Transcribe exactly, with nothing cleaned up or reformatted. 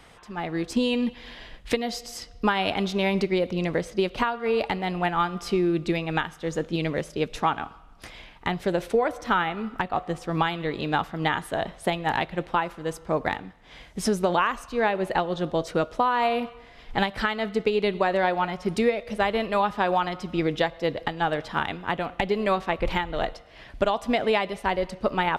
to my routine, finished my engineering degree at the University of Calgary, and then went on to doing a master's at the University of Toronto. And for the fourth time, I got this reminder email from NASA saying that I could apply for this program. This was the last year I was eligible to apply, and I kind of debated whether I wanted to do it because I didn't know if I wanted to be rejected another time. I, don't, I didn't know if I could handle it. But ultimately, I decided to put my